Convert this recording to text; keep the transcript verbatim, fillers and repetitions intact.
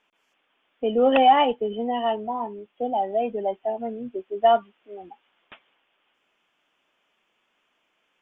Les lauréats étaient généralement annoncés la veille de la cérémonie des Césars du cinéma.